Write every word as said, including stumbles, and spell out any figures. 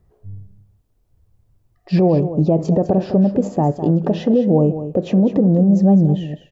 Джой, я тебя прошу написать, и не кошелевой. Почему ты мне не звонишь?